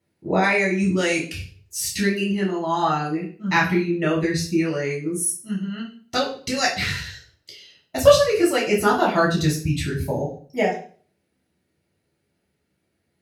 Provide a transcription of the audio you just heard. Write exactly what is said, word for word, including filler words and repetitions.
why are you like stringing him along mm-hmm. after you know there's feelings? Mm-hmm. Don't do it. Especially because like it's not that hard to just be truthful. Yeah.